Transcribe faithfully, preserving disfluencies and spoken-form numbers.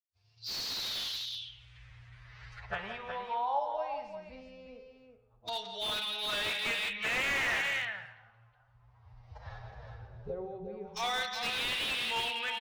Then he will always be a one-legged man. There will be hardly any moment